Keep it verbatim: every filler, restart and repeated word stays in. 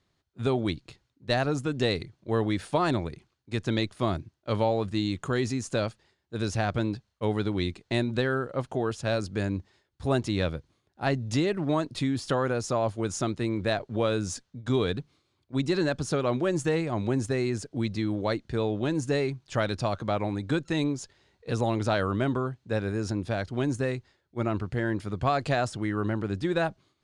the week. That is the day where we finally get to make fun of all of the crazy stuff that has happened over the week. And there, of course, has been plenty of it. I did want to start us off with something that was good. We did an episode on Wednesday. On Wednesdays, we do White Pill Wednesday, try to talk about only good things, as long as I remember that it is, in fact, Wednesday. When I'm preparing for the podcast, we remember to do that.